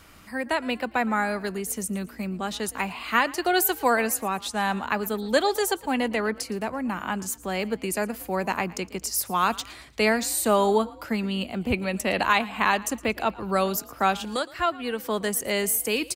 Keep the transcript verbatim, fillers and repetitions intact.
Heard that Makeup by Mario released his new cream blushes. I had to go to Sephora to swatch them. I was a little disappointed there were two that were not on display, but these are the four that I did get to swatch. They are so creamy and pigmented. I had to pick up Rose Crush. Look how beautiful this is. Stay tuned.